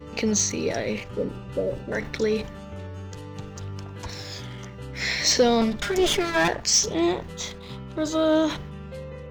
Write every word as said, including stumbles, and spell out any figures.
You can see I didn't spell it correctly. So I'm pretty sure that's it for the